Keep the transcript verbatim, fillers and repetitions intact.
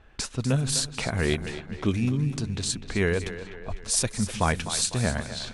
The nurse carried, gleamed and disappeared up the second flight of stairs.